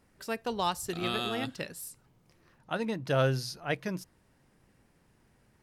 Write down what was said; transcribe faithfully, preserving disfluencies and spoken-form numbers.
looks like the lost city of uh, Atlantis. I think it does. I can